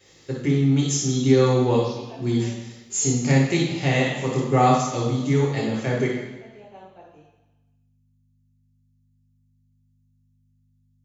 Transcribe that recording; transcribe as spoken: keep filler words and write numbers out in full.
The being mixed media work with synthetic hair, photographs, a video, and a fabric.